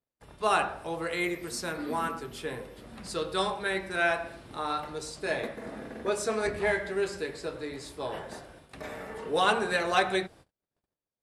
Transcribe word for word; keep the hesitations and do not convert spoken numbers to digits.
But over eighty percent want to change. So don't make that uh, mistake. What's some of the characteristics of these folks? One, they're likely